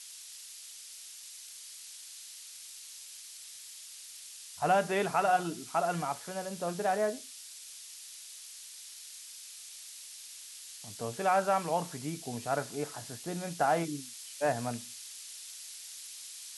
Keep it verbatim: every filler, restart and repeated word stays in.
حلقة ايه؟ الحلقة الحلقة المعفنة اللي انت قلت لي عليها دي؟ انت قلت لي عايز اعمل عرف ديك ومش عارف ايه، حسستني ان انت عيل مش فاهم انت.